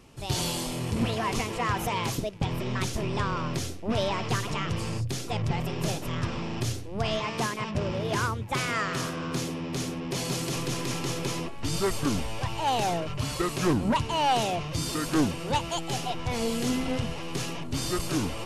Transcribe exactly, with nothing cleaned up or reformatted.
Then reward trousers with belts in mind too long. We are gonna catch the person to the town. We are gonna bully on down. Let's go. Well, let's go. Well, let's go. Let's go.